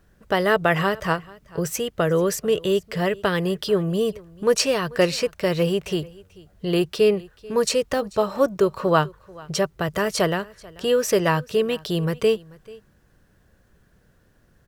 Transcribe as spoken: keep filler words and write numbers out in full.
पला बढ़ा था, उसी पड़ोस में एक घर पाने की उम्मीद मुझे आकर्षित कर रही थी, लेकिन मुझे तब बहुत दुख हुआ जब पता चला कि उस इलाके में कीमतें